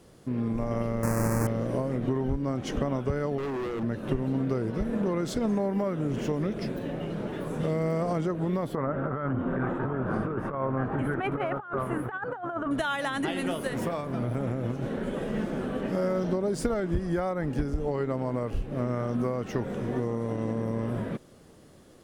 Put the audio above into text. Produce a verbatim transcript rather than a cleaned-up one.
grubundan çıkan adaya oy vermek durumundaydı. Dolayısıyla normal bir sonuç. Ancak bundan sonra efendim sağ olun. İsmet Bey, efendim sizden de alalım değerlendirmenizi. Sağ olun. Dolayısıyla yarınki oylamalar daha çok